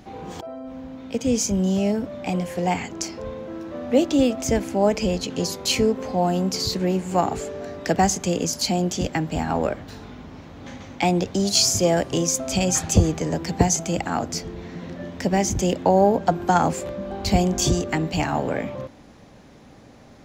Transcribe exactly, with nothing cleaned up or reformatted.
It is new and flat. Rated voltage is two point three volts. Capacity is twenty ampere hour. And each cell is tested the capacity out. Capacity all above twenty ampere hour.